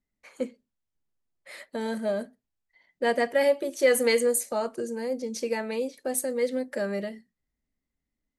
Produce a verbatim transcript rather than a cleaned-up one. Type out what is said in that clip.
Aham. Dá até pra repetir as mesmas fotos, né, de antigamente com essa mesma câmera.